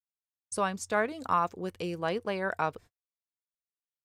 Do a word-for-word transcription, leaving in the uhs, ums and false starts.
So I'm starting off with a light layer of